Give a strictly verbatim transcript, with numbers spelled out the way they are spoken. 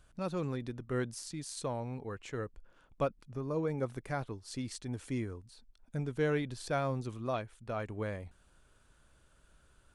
Not only did the birds cease song or chirp, but the lowing of the cattle ceased in the fields, and the varied sounds of life died away.